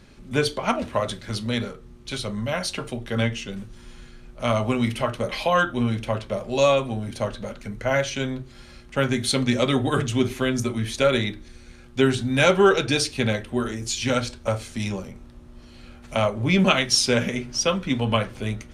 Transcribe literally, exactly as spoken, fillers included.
This Bible Project has made a just a masterful connection uh, when we've talked about heart, when we've talked about love, when we've talked about compassion. I'm trying to think of some of the other words with friends that we've studied. There's never a disconnect where it's just a feeling. Uh, we might say, some people might think,